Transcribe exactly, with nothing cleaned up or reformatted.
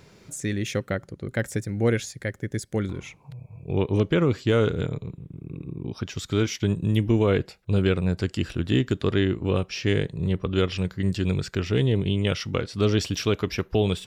или еще как-то? Как с этим борешься, как ты это используешь? Во-первых, я хочу сказать, что не бывает, наверное, таких людей, которые вообще не подвержены когнитивным искажениям и не ошибаются. Даже если человек вообще полностью